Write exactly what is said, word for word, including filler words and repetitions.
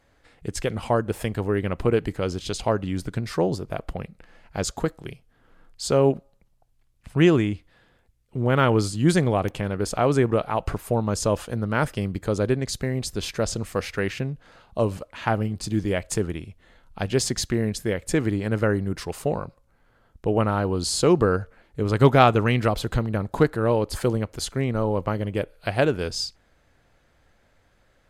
it's getting hard to think of where you're going to put it because it's just hard to use the controls at that point as quickly. So really, when I was using a lot of cannabis, I was able to outperform myself in the math game because I didn't experience the stress and frustration of having to do the activity. I just experienced the activity in a very neutral form. But when I was sober, it was like, oh God, the raindrops are coming down quicker. Oh, it's filling up the screen. Oh, am I going to get ahead of this?